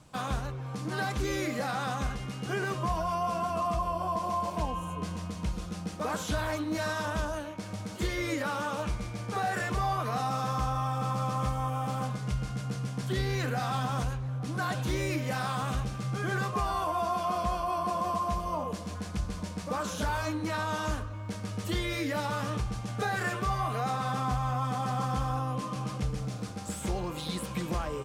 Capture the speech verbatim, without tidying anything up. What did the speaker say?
надія, любов, бажання, дія, перемога, віра, надія, любов, бажання, дія, перемога. Солов'ї співає.